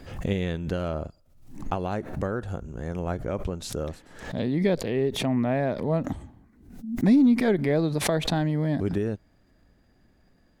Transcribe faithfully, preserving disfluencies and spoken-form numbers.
and uh, I like bird hunting, man. I like upland stuff. Hey, you got the itch on that. What? Me and you go together the first time you went. We did.